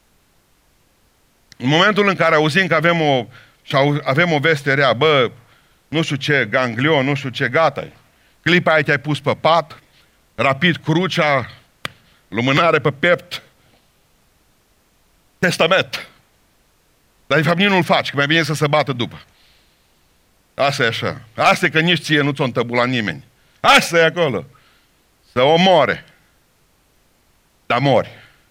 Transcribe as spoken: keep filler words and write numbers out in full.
În momentul în care auzim că avem o, avem o veste rea, bă, nu știu ce, ganglion, nu știu ce, gata. Clipa aia te-ai pus pe pat, rapid crucea, lumânare pe piept, testament. Dar de fapt nici nu-l faci, că mai bine să se bată după. Asta e așa. Asta e că nici ție nu ți-o întăbula nimeni. Asta e acolo. Să omoare. Dar mori.